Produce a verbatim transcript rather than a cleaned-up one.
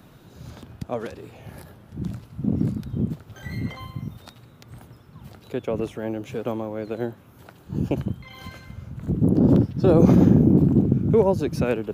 already. Catch all this random shit on my way there. So, who all's excited to